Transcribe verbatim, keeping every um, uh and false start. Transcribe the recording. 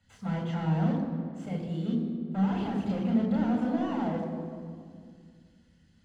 "My child," said he, "I have taken a dove alive."